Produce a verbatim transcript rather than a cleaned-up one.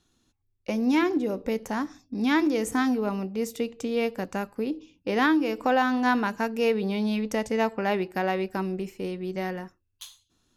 Ennyanja Opeta nnyanja esangibwa mu disitulikiti y'e Katakwi era ng'ekola ng'amaka g'ebinyonyi ebitatera kulabikalabika mu bifo ebirala.